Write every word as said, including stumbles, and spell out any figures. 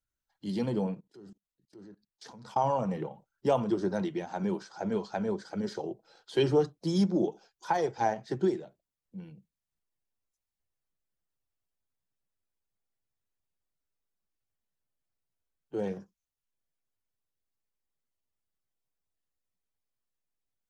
已经那种就是就是成汤了那种，要么就是那里边还没有还没有还没有还没熟。所以说第一步拍一拍是对的。嗯。对。